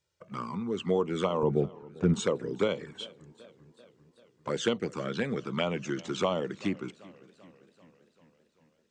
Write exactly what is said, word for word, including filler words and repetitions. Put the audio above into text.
Noun was more desirable than several days. By sympathizing with the manager's desire to keep his